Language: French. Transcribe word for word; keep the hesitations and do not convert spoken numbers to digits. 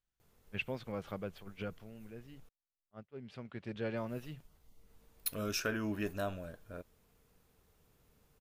Mais je pense qu'on va se rabattre sur le Japon ou l'Asie. Hein, toi, il me semble que t'es déjà allé en Asie. Euh, je suis allé au Vietnam, ouais. Euh,